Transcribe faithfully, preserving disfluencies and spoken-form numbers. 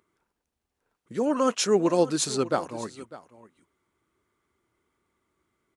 You're not sure what all this is about, are you?